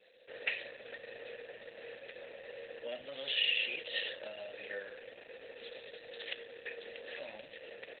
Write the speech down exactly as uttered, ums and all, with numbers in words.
one little sheet of your phone.